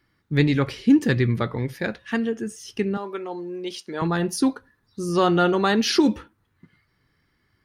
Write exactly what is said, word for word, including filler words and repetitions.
Wenn die Lok hinter dem Waggon fährt, handelt es sich genau genommen nicht mehr um einen Zug, sondern um einen Schub.